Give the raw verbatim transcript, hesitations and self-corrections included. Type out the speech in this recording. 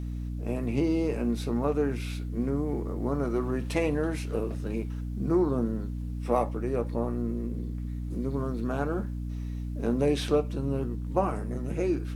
And he and some others knew one of the retainers of the Newland property up on Newland's Manor, and they slept in the barn, in the hay